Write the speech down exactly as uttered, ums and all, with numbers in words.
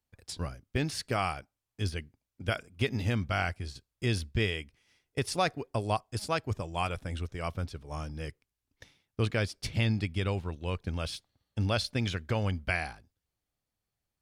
It's, right. Ben Scott is a that getting him back is is big. It's like a lot. It's like with a lot of things with the offensive line, Nick. Those guys tend to get overlooked unless unless things are going bad.